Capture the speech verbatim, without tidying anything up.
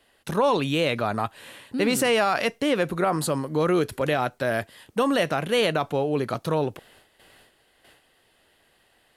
Trolljägarna. Mm. Det vill säga ett tv-program som går ut på det att eh, de letar reda på olika troll.